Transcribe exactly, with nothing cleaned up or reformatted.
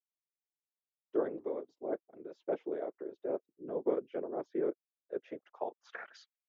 During Voev's life, and especially after his death, Nova Generacia achieved cult status.